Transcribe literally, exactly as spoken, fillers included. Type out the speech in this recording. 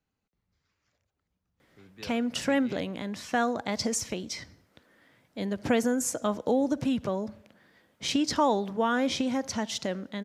came trembling and fell at his feet. In the presence of all the people, she told why she had touched him and